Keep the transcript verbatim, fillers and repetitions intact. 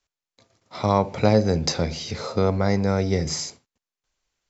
How pleasant he her manner is!